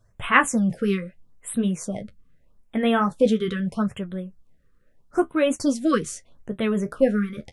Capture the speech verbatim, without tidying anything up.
Passing queer, Smee said, and they all fidgeted uncomfortably. Hook raised his voice, but there was a quiver in it.